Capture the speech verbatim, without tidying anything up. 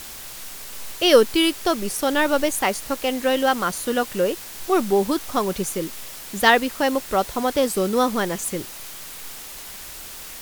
এই অতিৰিক্ত বিছনাৰ বাবে স্বাস্থ্য কেন্দ্ৰই লোৱা মাচুলক লৈ মোৰ বহুত খং উঠিছিল যাৰ বিষয়ে মোক প্ৰথমতে জনোৱা হোৱা নাছিল।